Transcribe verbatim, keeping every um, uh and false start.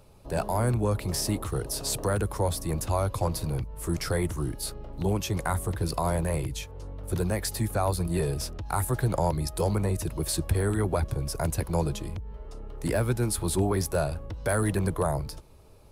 Their ironworking secrets spread across the entire continent through trade routes, launching Africa's Iron Age. For the next two thousand years, African armies dominated with superior weapons and technology. The evidence was always there, buried in the ground.